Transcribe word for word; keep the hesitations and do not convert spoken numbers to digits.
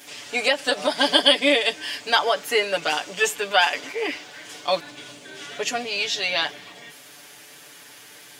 You get the bag. Not what's in the bag, just the bag. Oh, which one do you usually get?